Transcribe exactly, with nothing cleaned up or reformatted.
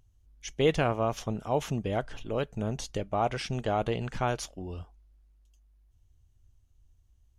Später war von Auffenberg Leutnant der Badischen Garde in Karlsruhe.